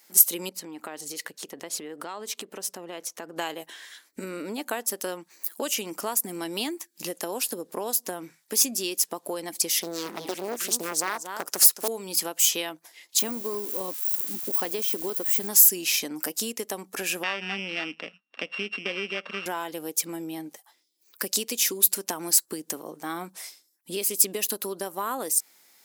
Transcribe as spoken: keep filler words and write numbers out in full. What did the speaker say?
стремиться, мне кажется, здесь какие-то, да, себе галочки проставлять и так далее. Мне кажется, это очень классный момент для того, чтобы просто посидеть спокойно в тишине, обернувшись назад, как-то вспомнить вообще, чем был э, уходящий год вообще насыщен, какие ты там проживал моменты, какие тебя люди окружали в эти моменты, какие ты чувства там испытывал, да. Если тебе что-то удавалось,